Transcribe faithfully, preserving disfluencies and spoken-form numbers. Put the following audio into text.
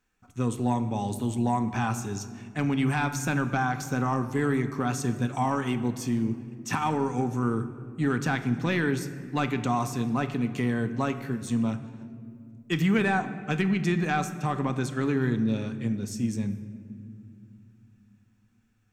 those long balls, those long passes. And when you have center backs that are very aggressive, that are able to tower over your attacking players, like a Dawson, like an Aguerd, like Kurt Zouma, if you had, at, I think we did ask talk about this earlier in the in the season.